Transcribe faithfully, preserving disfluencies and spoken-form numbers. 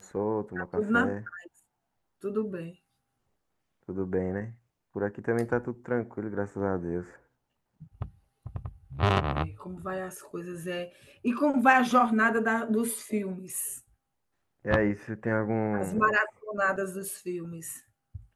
Só tomar Tudo na café. paz. Tudo bem. Tudo bem, né? Por aqui também tá tudo tranquilo, graças a Deus. É, como vai as coisas é e como vai a jornada da- dos filmes, E aí, você tem as algum. maratonadas dos filmes.